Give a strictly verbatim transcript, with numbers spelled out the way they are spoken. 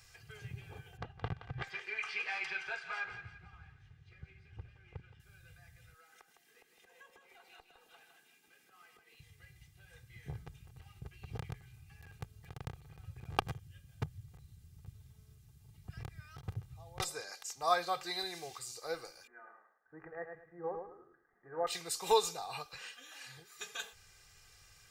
Taguchi agent, this moment. Cherries and berries was further back in the run. French perfume, on Bijou, and go, go, go. How was that? Now he's not doing it anymore because it's over. Yeah. So you can actually see horses. He's watching the scores now.